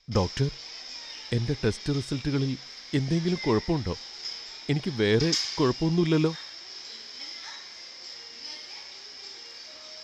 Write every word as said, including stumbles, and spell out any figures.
Doctor, എന്റെ test റിസൾട്ടുകളിൽ എന്തെങ്കിലും കുഴപ്പമുണ്ടോ? എനിക്ക് വേറെ കുഴപ്പമൊന്നുമില്ലല്ലോ?